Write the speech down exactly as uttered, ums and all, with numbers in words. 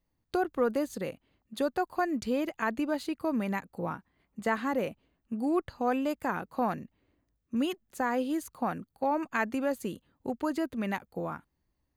ᱩᱛᱛᱚᱨ ᱯᱨᱚᱫᱮᱥ ᱨᱮ ᱡᱚᱛᱚ ᱠᱷᱚᱱ ᱰᱷᱮᱨ ᱟᱹᱫᱤᱵᱟᱹᱥᱤ ᱠᱚ ᱢᱮᱱᱟᱜ ᱠᱚᱣᱟ, ᱡᱟᱦᱟᱸ ᱨᱮ ᱜᱩᱴ ᱦᱚᱲᱞᱮᱠᱷᱟ ᱠᱷᱚᱱ ᱢᱤᱫ ᱥᱟᱭᱦᱤᱸᱥ ᱠᱷᱚᱱ ᱠᱚᱢ ᱟᱹᱫᱤᱵᱟᱹᱥᱤ ᱩᱯᱚᱡᱟᱹᱛ ᱢᱮᱱᱟᱜ ᱠᱚᱣᱟ ᱾